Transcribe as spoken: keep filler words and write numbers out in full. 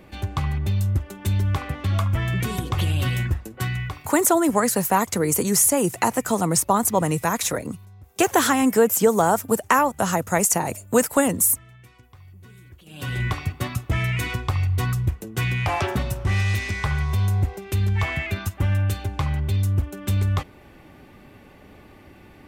Quince only works with factories that use safe, ethical, and responsible manufacturing. Get the high-end goods you'll love without the high price tag with Quince.